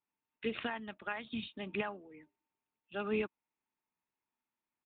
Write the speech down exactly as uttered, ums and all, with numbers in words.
специально праздничный для Оли. Чтобы ее